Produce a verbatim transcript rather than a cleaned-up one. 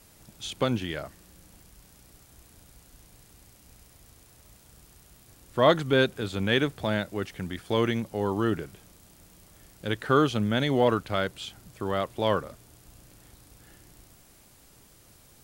Spongia. Frog's bit is a native plant which can be floating or rooted. It occurs in many water types throughout Florida.